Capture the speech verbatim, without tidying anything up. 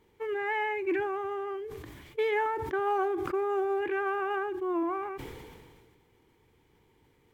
megront fiatal korában.